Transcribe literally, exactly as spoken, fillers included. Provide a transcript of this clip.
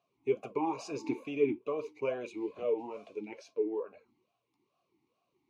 If the boss is defeated, both players will go on to the next board.